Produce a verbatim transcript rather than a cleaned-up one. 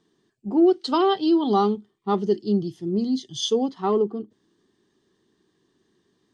Goed twa iuwen lang hawwe der yn dy famyljes in soad houliken oerlêst.